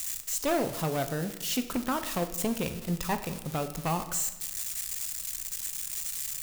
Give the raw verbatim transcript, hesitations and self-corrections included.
Still, however, she could not help thinking and talking about the box.